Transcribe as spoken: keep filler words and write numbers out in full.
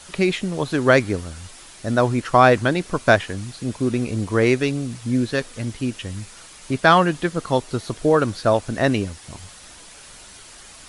education was irregular, and though he tried many professions, including engraving, music, and teaching, he found it difficult to support himself in any of them.